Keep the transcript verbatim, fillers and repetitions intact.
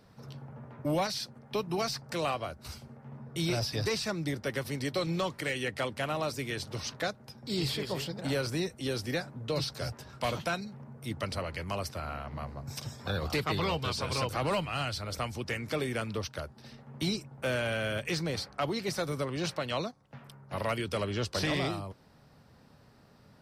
Ho has, tot ho has clavat. I Gràcies. Deixa'm dir-te que fins i tot no creia que el canal es digués Doscat i, sí, sí, sí. I, es, di, i es dirà Doscat. Per tant, i pensava que mal està... Ma, ma, eh, fa broma, fa broma. Fa broma, se n'estan fotent que li diran Doscat. I, eh, és més, avui que he estat a Televisió Espanyola, a Ràdio Televisió Espanyola... Sí.